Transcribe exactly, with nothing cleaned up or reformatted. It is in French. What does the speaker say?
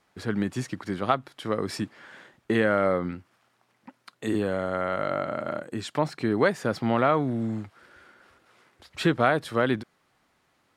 le seul métis qui écoutait du rap, tu vois, aussi. Et, euh, et, euh, et je pense que, ouais, c'est à ce moment-là où, je sais pas, tu vois, les deux